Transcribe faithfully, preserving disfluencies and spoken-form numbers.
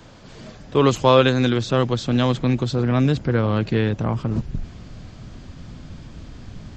Todos los jugadores en el vestuario pues soñamos con cosas grandes, pero hay que trabajarlo.